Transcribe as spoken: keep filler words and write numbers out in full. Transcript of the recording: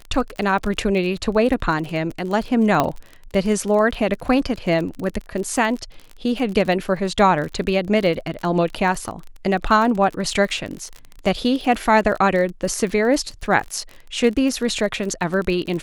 took an opportunity to wait upon him and let him know that his lord had acquainted him with the consent he had given for his daughter to be admitted at Elmwood Castle, and upon what restrictions, that he had farther uttered the severest threats should these restrictions ever be